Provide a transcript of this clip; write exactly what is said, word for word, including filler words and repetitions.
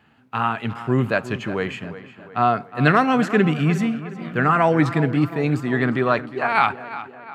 uh, improve that situation. Uh, and they're not always going to be easy. They're not always going to be things that you're going to be like, yeah,